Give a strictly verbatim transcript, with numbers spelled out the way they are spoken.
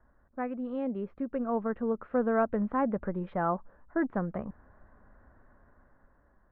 Raggedy Andy, stooping over to look further up inside the pretty shell, heard something.